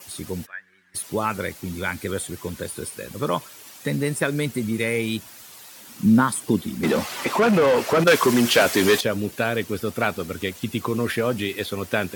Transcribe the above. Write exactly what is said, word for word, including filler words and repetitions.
i compagni di squadra e quindi va anche verso il contesto esterno, però tendenzialmente direi nasco timido. E quando, quando hai cominciato invece a mutare questo tratto, perché chi ti conosce oggi, e sono tante